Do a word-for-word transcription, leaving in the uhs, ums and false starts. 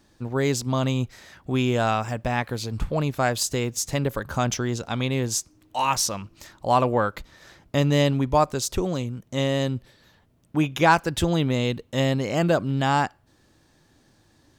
raised money. We uh, had backers in twenty-five states, ten different countries. I mean, it was awesome. A lot of work. And then we bought this tooling, and we got the tooling made, and it ended up not